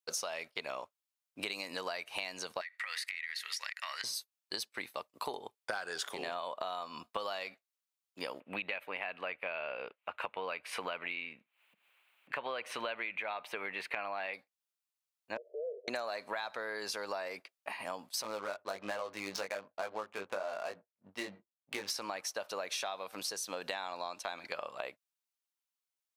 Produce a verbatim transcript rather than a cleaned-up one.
It's like, you know, getting into like hands of like pro skaters was like, oh, this this is pretty fucking cool. That is cool. You know, um, but like, you know, we definitely had like a a couple like celebrity, a couple like celebrity drops that were just kind of like, you know, like rappers or like, you know, some of the like metal dudes. Like I I worked with, uh, I did give some like stuff to like Shavo from System of a Down a long time ago. Like,